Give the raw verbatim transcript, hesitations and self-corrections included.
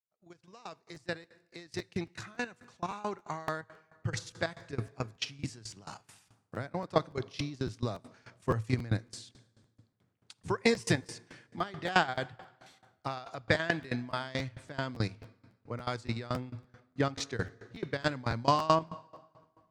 with love is that it, is it can kind of cloud our perspective of Jesus' love, right? I want to talk about Jesus' love for a few minutes. For instance, my dad uh, abandoned my family when I was a young youngster. He abandoned my mom,